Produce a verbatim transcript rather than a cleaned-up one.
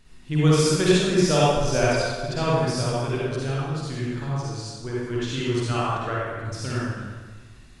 He was sufficiently self-possessed to tell himself that it was doubtless due to causes with which he was not directly concerned.